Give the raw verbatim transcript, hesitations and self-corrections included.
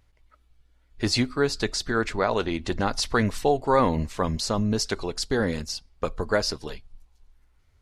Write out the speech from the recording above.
His Eucharistic spirituality did not spring full-grown from some mystical experience, but progressively.